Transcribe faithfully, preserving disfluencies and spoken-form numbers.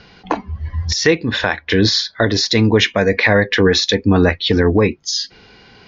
Sigma factors are distinguished by the characteristic molecular weights.